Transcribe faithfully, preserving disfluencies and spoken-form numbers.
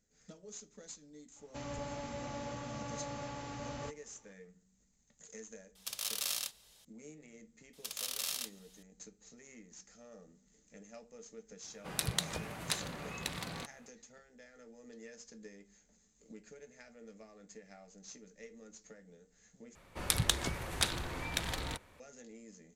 Now, what's the pressing need for? The biggest thing is that we need people from the community to please come and help us with the shelter. We had to turn down a woman yesterday. We couldn't have her in the volunteer house, and she was eight months pregnant. We it wasn't easy.